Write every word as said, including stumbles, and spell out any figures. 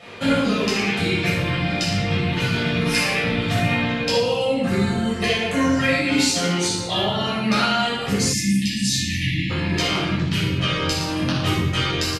Oh, blue decorations on my Christmas tree.